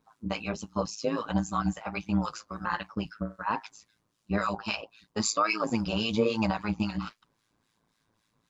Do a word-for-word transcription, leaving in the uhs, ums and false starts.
that you're supposed to, and as long as everything looks grammatically correct, you're okay. The story was engaging and everything, and